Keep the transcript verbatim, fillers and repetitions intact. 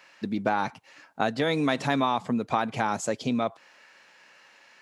to be back. Uh, during my time off from the podcast, I came up